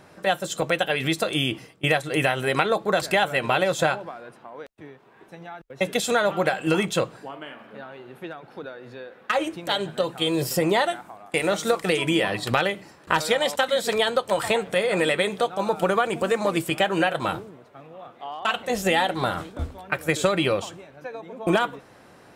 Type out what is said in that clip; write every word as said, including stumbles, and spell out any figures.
pedazo de escopeta que habéis visto y, y, las, y las demás locuras que hacen, ¿vale? O sea, es que es una locura. Lo dicho, hay tanto que enseñar que no os lo creeríais, ¿vale? Así han estado enseñando con gente en el evento cómo prueban y pueden modificar un arma, partes de arma, accesorios, una